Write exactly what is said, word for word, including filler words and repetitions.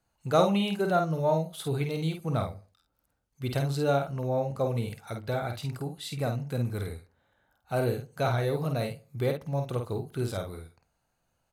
गावनि गोदान न'आव सौहैनायनि उनाव, बिथांजोआ न'आव गावनि आगदा आथिंखौ सिगां दोनगोरो आरो गाहायाव होनाय वेद मन्त्रखौ रोजाबो।